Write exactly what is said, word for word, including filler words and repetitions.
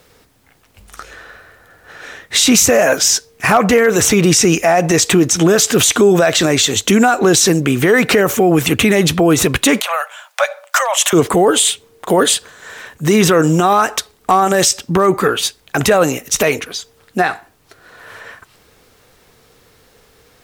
She says, how dare the C D C add this to its list of school vaccinations? Do not listen. Be very careful with your teenage boys in particular, but girls too, of course. Of course. These are not honest brokers. I'm telling you, it's dangerous. Now,